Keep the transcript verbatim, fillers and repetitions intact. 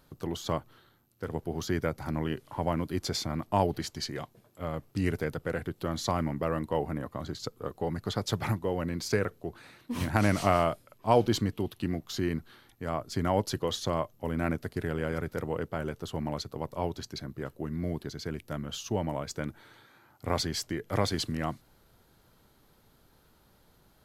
Ottelussa Tervo puhui siitä, että hän oli havainnut itsessään autistisia ö, piirteitä perehdyttyään Simon Baron Cohen, joka on siis koomikko Sacha Baron Cohenin serkku, niin hänen ö, autismitutkimuksiin. Ja siinä otsikossa oli näin, että kirjailija Jari Tervo epäilee, että suomalaiset ovat autistisempia kuin muut, ja se selittää myös suomalaisten rasisti, rasismia.